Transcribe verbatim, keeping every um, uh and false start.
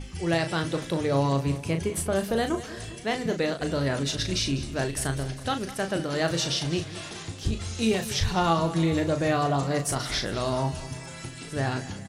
אולי הפעם דוקטור ליאור ערבית כן תצטרף אלינו, ונדבר על דריווש השלישי ואלכסנדר מוקדון, וקצת על דריווש השני, כי אי אפשר בלי לדבר על הרצח שלו. זה